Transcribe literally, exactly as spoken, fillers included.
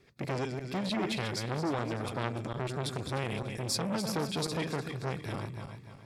Because it gives you a chance, number one, to respond to the person who's complaining, and sometimes they'll just take their complaint down.